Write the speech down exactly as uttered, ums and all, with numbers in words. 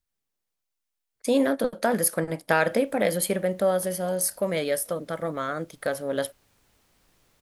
Sí, no, total, desconectarte y para eso sirven todas esas comedias tontas románticas o las